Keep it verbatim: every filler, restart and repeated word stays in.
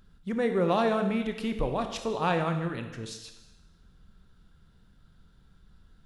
You may rely on me to keep a watchful eye on your interests.